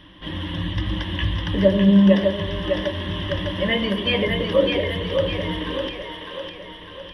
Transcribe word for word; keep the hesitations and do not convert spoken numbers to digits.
Sudah meninggal. Ini di sini ada di sini ada di sini ada di sini.